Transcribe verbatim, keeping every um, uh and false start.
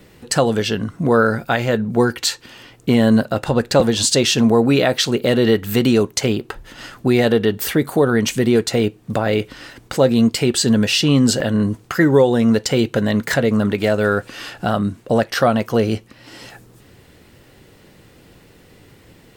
television, where I had worked in a public television station where we actually edited videotape. We edited three-quarter inch videotape by plugging tapes into machines and pre-rolling the tape and then cutting them together um, electronically.